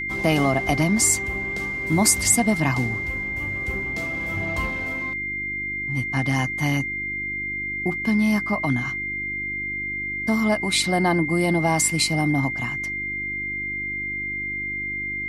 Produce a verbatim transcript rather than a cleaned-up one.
Taylor Adams, Most sebevrahů. Vypadáte úplně jako ona. Tohle už Lena Nguyenová slyšela mnohokrát.